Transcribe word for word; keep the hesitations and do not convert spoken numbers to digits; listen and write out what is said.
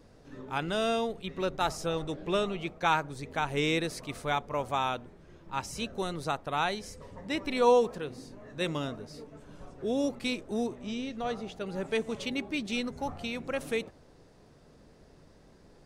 A não implantação do plano de cargos e carreiras, que foi aprovado há cinco anos atrás, dentre outras demandas. O que, o, e nós estamos repercutindo e pedindo com que o prefeito